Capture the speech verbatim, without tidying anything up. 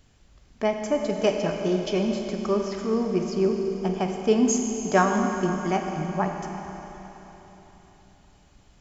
Better to get your agent to go through with you and have things done in black and white.